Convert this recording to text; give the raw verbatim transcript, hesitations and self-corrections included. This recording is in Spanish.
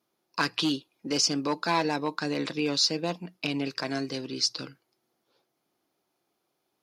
Aquí, desemboca a la boca del río Severn en el Canal de Bristol.